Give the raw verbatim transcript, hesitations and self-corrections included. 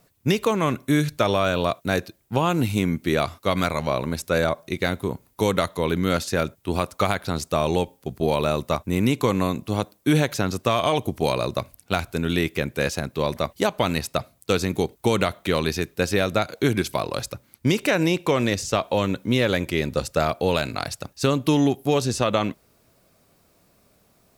Nikon on yhtä lailla näitä vanhimpia kameravalmistajia, ikään kuin Kodak oli myös sieltä tuhatkahdeksansataa loppupuolelta, niin Nikon on tuhatyhdeksänsataa alkupuolelta lähtenyt liikenteeseen tuolta Japanista, toisin kuin Kodak oli sitten sieltä Yhdysvalloista. Mikä Nikonissa on mielenkiintoista ja olennaista? Se on tullut vuosisadan